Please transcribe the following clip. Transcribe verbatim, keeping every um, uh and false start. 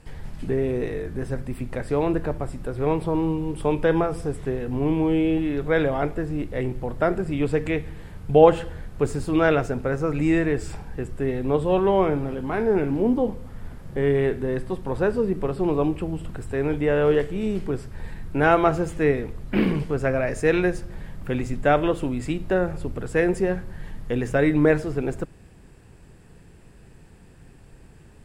de, de certificación, de capacitación, son, son temas este, muy, muy relevantes y, e importantes, y yo sé que Bosch pues es una de las empresas líderes, este, no solo en Alemania, en el mundo, eh, de estos procesos, y por eso nos da mucho gusto que estén el día de hoy aquí. Y pues nada más este, pues agradecerles, felicitarlos, su visita, su presencia, el estar inmersos en este